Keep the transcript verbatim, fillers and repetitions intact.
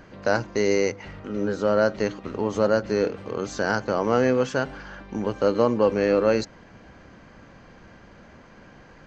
تحت نظارت وزارت صحت عامه می باشه، متدان با معیارهای